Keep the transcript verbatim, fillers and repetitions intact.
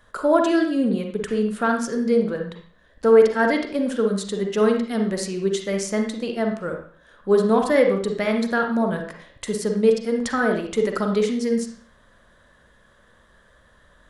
cordial union between France and England, though it added influence to the joint embassy which they sent to the Emperor, was not able to bend that monarch to submit entirely to the conditions in